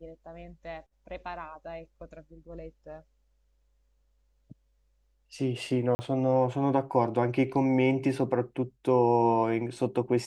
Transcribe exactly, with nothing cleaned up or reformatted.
direttamente preparata, ecco, tra virgolette. Sì, sì, no, sono, sono d'accordo. Anche i commenti, soprattutto in- sotto questi